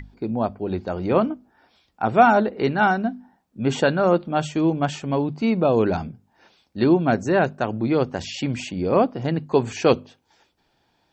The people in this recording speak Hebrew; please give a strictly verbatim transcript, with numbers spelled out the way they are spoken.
כמו הפרולטריון, אבל אינן משנות משהו משמעותי בעולם. לעומת זה, התרבויות השמשיות הן כובשות.